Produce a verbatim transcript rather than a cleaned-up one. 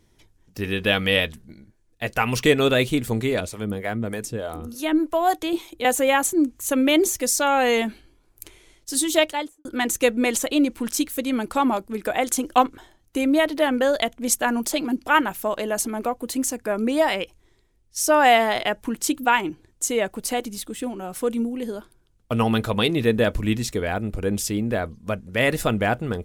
Det er det der med, at, at der måske er noget, der ikke helt fungerer, så vil man gerne være med til at... Jamen, både det. Altså, jeg er sådan, som menneske, så, øh, så synes jeg ikke altid, man skal melde sig ind i politik, fordi man kommer og vil gøre alting om. Det er mere det der med, at hvis der er nogle ting, man brænder for, eller som man godt kunne tænke sig at gøre mere af, så er, er politik vejen til at kunne tage de diskussioner og få de muligheder. Og når man kommer ind i den der politiske verden på den scene der, hvad er det for en verden, man